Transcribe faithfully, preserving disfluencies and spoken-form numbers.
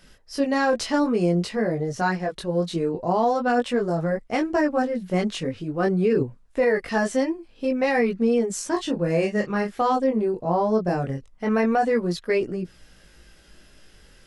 So now tell me in turn, as I have told you, all about your lover, and by what adventure he won you. Fair cousin, he married me in such a way that my father knew all about it, and my mother was greatly